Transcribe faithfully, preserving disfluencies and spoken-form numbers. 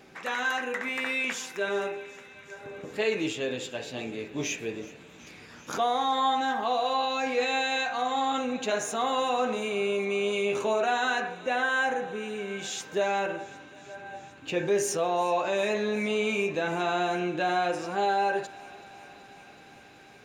بیشتر خیلی شعرش قشنگه، گوش بدید. خانه های آن کسانی میخورد در بیشتر که به سائل میدهند از هر